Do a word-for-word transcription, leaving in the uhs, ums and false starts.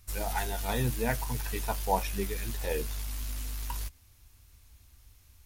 der eine Reihe sehr konkreter Vorschläge enthält.